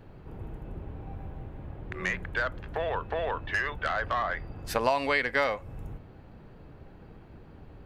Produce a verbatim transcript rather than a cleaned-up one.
Make depth four four two, dive I. It's a long way to go.